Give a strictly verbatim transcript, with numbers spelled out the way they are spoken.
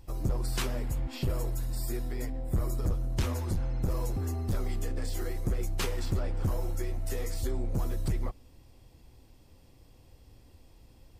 No slack, show, sipping from the rose gold. Tell me that that straight make cash like Hov in Texas. Wanna take my